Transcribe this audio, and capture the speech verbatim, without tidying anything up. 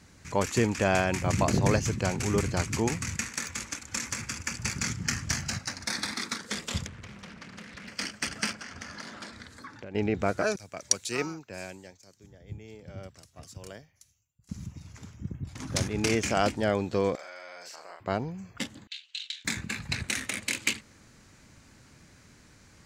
Kojem dan Bapak Soleh sedang ulur jagung. Dan ini Bapak, Bapak Kojem dan yang satunya ini uh, Bapak Soleh. Dan ini saatnya untuk uh, sarapan.